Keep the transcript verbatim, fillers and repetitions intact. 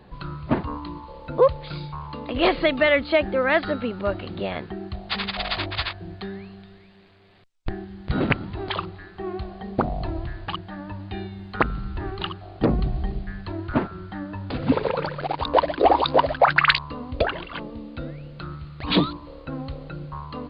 Oops. I guess I better check the recipe book again.